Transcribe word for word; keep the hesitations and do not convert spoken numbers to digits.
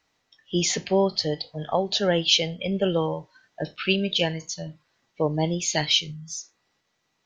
He supported an alteration in the law of primogeniture for many sessions.